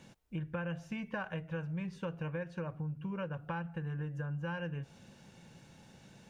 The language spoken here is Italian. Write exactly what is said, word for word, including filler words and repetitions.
Il parassita è trasmesso attraverso la puntura da parte delle zanzare del